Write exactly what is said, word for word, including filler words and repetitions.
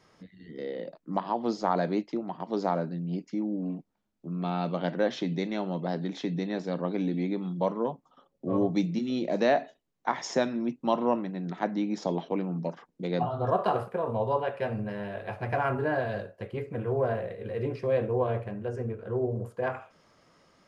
آه، محافظ على بيتي ومحافظ على دنيتي، وما بغرقش الدنيا وما بهدلش الدنيا زي الراجل اللي بيجي من بره، اه، وبيديني اداء احسن مية مره من ان حد يجي يصلحه لي من بره بجد. انا جربت على فكره الموضوع ده. كان آه، احنا كان عندنا تكييف من اللي هو القديم شويه، اللي هو كان لازم يبقى له مفتاح